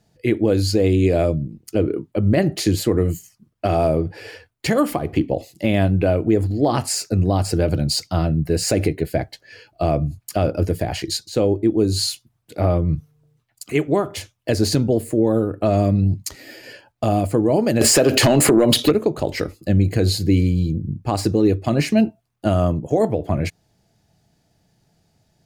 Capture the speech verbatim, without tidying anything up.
it was a, um, a, a meant to sort of uh, terrify people. And uh, we have lots and lots of evidence on the psychic effect um, uh, of the fasces. So it was, um, it worked as a symbol for um, uh, for Rome, and it set a tone for Rome's political culture. And because the possibility of punishment, um, horrible punishment,